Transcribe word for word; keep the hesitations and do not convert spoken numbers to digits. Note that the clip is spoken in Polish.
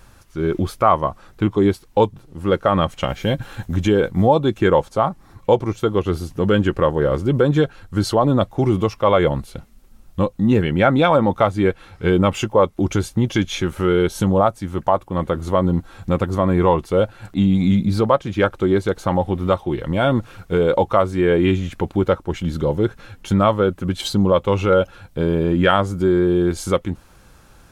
ustawa, tylko jest odwlekana w czasie, gdzie młody kierowca, oprócz tego, że zdobędzie prawo jazdy, będzie wysłany na kurs doszkalający. No nie wiem, ja miałem okazję y, na przykład uczestniczyć w symulacji wypadku na tak zwanym, na tak zwanej rolce i, i, i zobaczyć, jak to jest, jak samochód dachuje. Miałem y, okazję jeździć po płytach poślizgowych, czy nawet być w symulatorze y, jazdy z zapiętym